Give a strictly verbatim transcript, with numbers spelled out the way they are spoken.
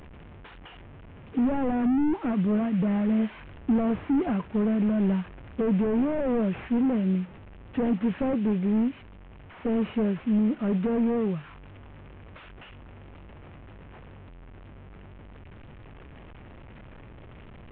Yára mú àbùradà rẹ lọ sí Àkúrẹ́ lọ́la. Òjò yóò rọ̀ sílẹ̀ ní twenty-five degrees Celsius ní ọjọ́ yóò wà.